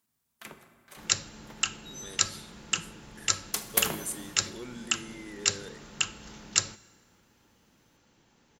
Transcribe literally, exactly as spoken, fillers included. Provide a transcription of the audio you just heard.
ماشي. طيب يا سيدي قول لي